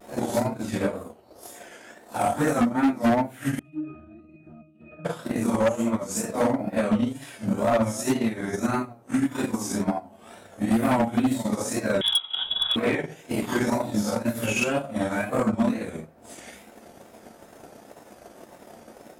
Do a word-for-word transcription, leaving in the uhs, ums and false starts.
exemple célèbre. Après un grand flux, les origines de sept ans ont permis de ramasser quelques-uns plus précocement. Les vins obtenus sont assez d'âge et présentent une certaine fraîcheur et un alcool modéré.